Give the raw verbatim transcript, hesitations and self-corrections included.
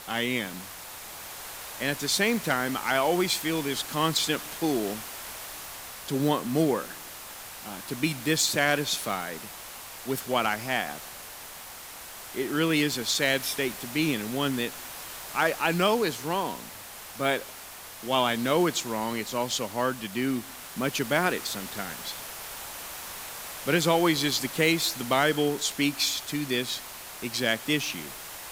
I am. And at the same time, I always feel this constant pull to want more, uh, to be dissatisfied with what I have. It really is a sad state to be in, and one that I, I know is wrong. But while I know it's wrong, it's also hard to do much about it sometimes. But as always is the case, the Bible speaks to this exact issue.